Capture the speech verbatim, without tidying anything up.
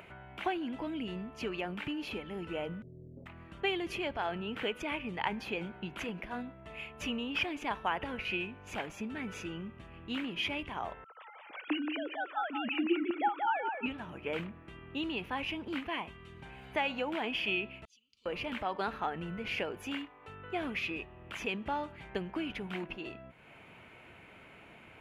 欢迎光临九阳冰雪乐园。为了确保您和家人的安全与健康，请您上下滑道时小心慢行，以免摔倒；与老人，以免发生意外。在游玩时，请妥善保管好您的手机、钥匙、钱包等贵重物品。